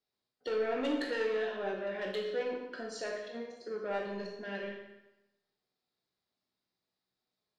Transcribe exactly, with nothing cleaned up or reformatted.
The Roman Curia, however, had different conceptions regarding this matter.